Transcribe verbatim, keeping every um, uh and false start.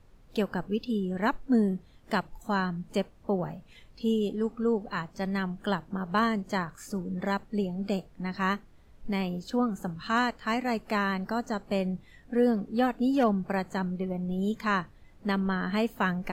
เกี่ยวกับวิธีรับมือกับความเจ็บป่วยที่ลูกๆอาจจะนำกลับมาบ้านจากศูนย์รับเลี้ยงเด็กนะคะในช่วงสัมภาษณ์ท้ายรายการก็จะเป็นเรื่องยอดนิยมประจำเดือนนี้ค่ะนำมาให้ฟังกัน